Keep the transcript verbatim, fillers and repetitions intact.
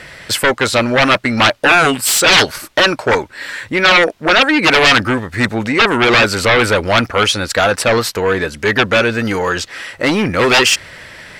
focus on one-upping my old self, end quote. You know, whenever you get around a group of people, do you ever realize there's always that one person that's got to tell a story that's bigger, better than yours, and you know that sh-